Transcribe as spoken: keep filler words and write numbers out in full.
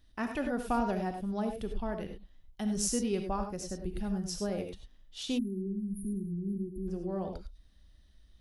After her father had from life departed, and the city of Bacchus had become enslaved, she through the world.